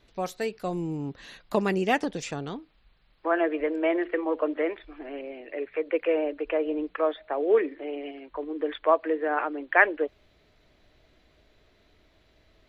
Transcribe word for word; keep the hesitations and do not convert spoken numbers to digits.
Posta i com, com anirà tot això, no? Bueno, evidentment estem molt contents. Eh, el fet de que, de que hagin inclòs Taüll eh, com un dels pobles amb encant.